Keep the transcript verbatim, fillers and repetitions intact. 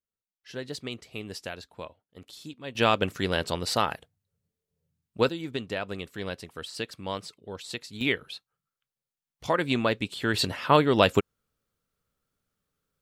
Should I just maintain the status quo and keep my job and freelance on the side? Whether you've been dabbling in freelancing for six months or six years, part of you might be curious in how your life would